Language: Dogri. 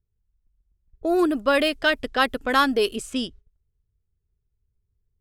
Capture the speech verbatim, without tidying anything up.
हून बड़े घट्ट घट्ट पढ़ांदे इस्सी